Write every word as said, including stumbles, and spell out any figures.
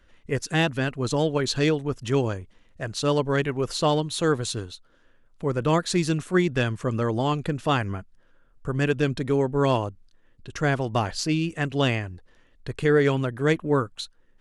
Its advent was always hailed with joy and celebrated with solemn services, for the dark season freed them from their long confinement, permitted them to go abroad, to travel by sea and land, to carry on their great works,